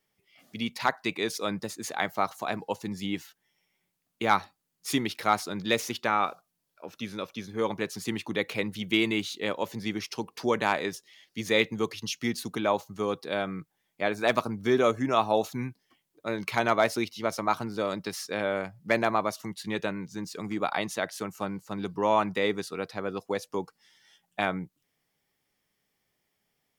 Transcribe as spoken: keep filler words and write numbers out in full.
wie die Taktik ist und das ist einfach vor allem offensiv, ja, ziemlich krass und lässt sich da auf diesen, auf diesen höheren Plätzen ziemlich gut erkennen, wie wenig äh, offensive Struktur da ist, wie selten wirklich ein Spielzug gelaufen wird. Ähm, ja, das ist einfach ein wilder Hühnerhaufen und keiner weiß so richtig, was er machen soll und das, äh, wenn da mal was funktioniert, dann sind es irgendwie über Einzelaktionen von, von LeBron, Davis oder teilweise auch Westbrook. Ähm,